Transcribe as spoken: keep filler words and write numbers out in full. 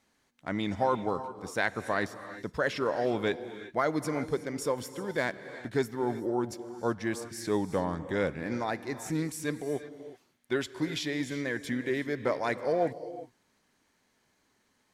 I mean, hard work, the sacrifice, the pressure, all of it. Why would someone put themselves through that? Because the rewards are just so darn good. And like, it seems simple. There's cliches in there too, David, but like all